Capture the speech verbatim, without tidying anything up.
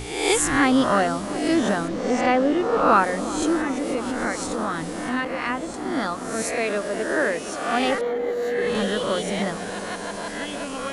Tiny oil. Food zone is diluted with water two hundred fifty parts to one and either added to the milk or sprayed over the curds. one eighth one hundred quarts of milk.